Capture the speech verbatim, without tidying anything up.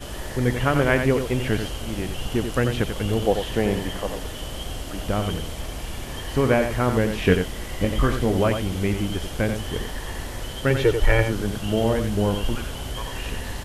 When the common ideal interests needed to give friendship a noble strain become predominant, so that comradeship and personal liking may be dispensed with, friendship passes into more and more